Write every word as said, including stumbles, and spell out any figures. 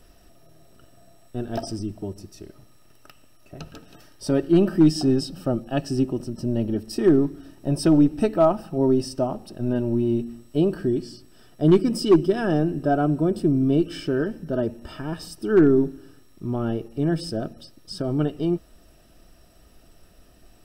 and x is equal to two. Okay, so it increases from x is equal to, to negative two, and so we pick off where we stopped, and then we increase. And you can see again that I'm going to make sure that I pass through my intercept. So I'm going to increase